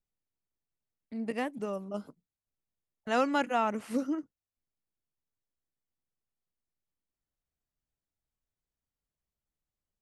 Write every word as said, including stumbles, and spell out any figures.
بجد والله. انا اول مره اعرف.